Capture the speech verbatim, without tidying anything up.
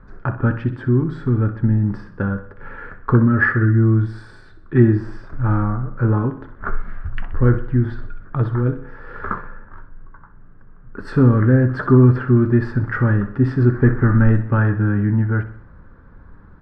Apache two, so that means that commercial use is uh, allowed, private use as well. So let's go through this and try it. This is a paper made by the University